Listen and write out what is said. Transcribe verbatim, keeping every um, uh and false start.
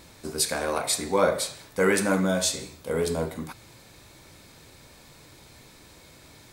The scale actually works. There is no mercy, there is no compassion.